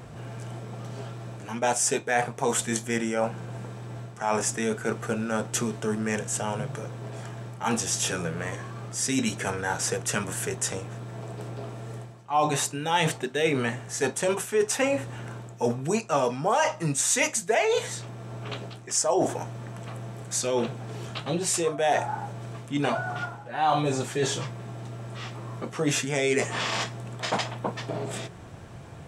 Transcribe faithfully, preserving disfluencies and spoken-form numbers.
And I'm about to sit back and post this video. Probably still could have put another two or three minutes on it, but I'm just chilling, man. C D coming out September fifteenth. August ninth today, man. September fifteenth, a week, a month and six days, it's over. So I'm just sitting back. You know, the album is official. Appreciate it.